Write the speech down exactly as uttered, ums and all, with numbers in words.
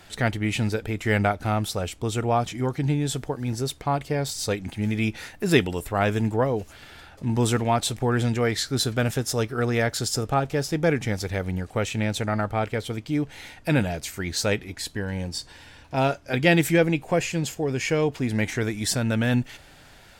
Contributions at patreon.com slash blizzardwatch. Your continued support means this podcast, site, and community is able to thrive and grow. Blizzard Watch supporters enjoy exclusive benefits like early access to the podcast, a better chance at having your question answered on our podcast with a queue, and an ads-free site experience. Uh, again, if you have any questions for the show, please make sure that you send them in.